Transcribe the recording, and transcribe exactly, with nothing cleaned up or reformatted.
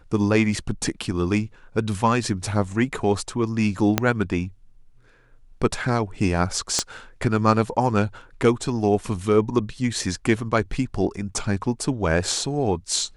The ladies particularly advise him to have recourse to a legal remedy. But how, he asks, can a man of honour go to law for verbal abuses given by people entitled to wear swords?